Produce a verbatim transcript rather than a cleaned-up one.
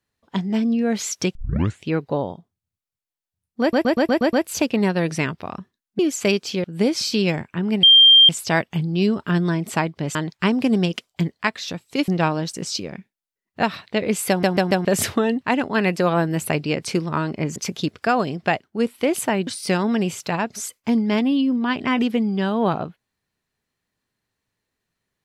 and then you are sticking with your goal. Let, let, let, let, let's take another example. You say to your, this year, I'm going to start a new online side business and I'm going to make an extra fifteen dollars this year. Ugh, there is so much on this one. I don't want to dwell on this idea too long as to keep going, but with this idea, so many steps and many you might not even know of.